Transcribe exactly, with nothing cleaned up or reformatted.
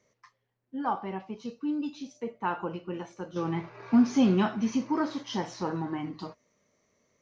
L'opera fece quindici spettacoli quella stagione, un segno di sicuro successo al momento.